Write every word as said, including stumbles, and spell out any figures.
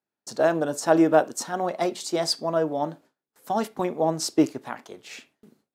Today I'm going to tell you about the Tannoy H T S one oh one five point one speaker package.